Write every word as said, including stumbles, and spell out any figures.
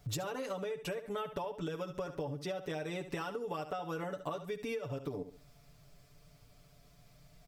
જ્યારે અમે ટ્રેકના top level પર પહોંચ્યા ત્યારે ત્યાંનું વાતાવરણ અદ્વિતીય હતું.